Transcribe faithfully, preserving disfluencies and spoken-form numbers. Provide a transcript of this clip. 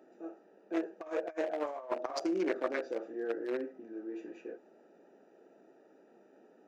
I, I, uh, I was thinking the context of your, your relationship.